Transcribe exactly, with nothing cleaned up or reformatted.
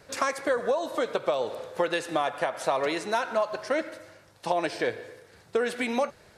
The taxpayer will foot the bill for this madcap salary. Isn't that not the truth, Taoiseach? There has been much